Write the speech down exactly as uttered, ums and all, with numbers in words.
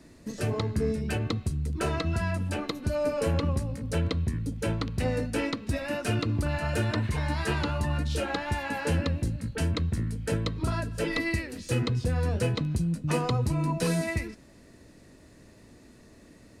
For me, my life won't go, and it doesn't matter how I try. My tears sometimes are a waste.